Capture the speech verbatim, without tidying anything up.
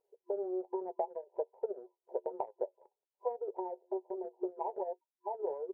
bringing an abundance of truth to the market. For the ag information network, I'm Lori.